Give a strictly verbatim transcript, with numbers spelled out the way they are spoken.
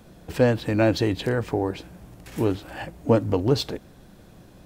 The defense of the United States Air Force was, went ballistic.